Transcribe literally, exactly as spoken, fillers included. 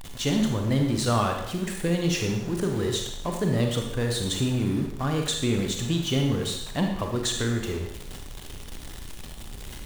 The gentleman then desired he would furnish him with a list of the names of persons he knew I experienced to be generous and public-spirited.